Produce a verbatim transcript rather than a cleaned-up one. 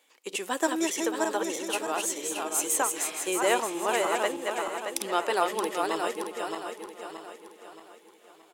Et tu vas dormir, tu vas dormir, tu vois, c'est ça. Et d'ailleurs, moi, il me rappelle un jour, on était en live,